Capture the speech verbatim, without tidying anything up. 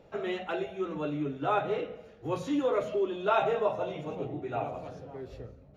में अलीयुन वलीयुल्लाह वसी और रसूलुल्लाह व खलीफतुहु बिला फख्र।